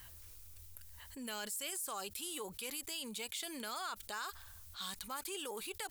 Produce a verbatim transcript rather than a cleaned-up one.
નર્સે સોયથી યોગ્ય રીતે ઇન્જેક્શન ન આપતા હાથમાંથી લોહી ટપકી